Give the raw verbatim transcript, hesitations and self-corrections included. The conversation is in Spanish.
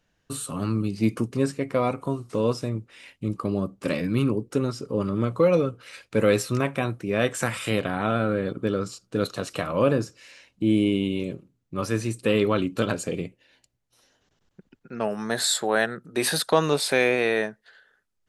Zombies y tú tienes que acabar con todos en, en como tres minutos no sé, o no me acuerdo, pero es una cantidad exagerada de, de los, de los chasqueadores y no sé si esté igualito la serie. No me suena. ¿Dices cuando se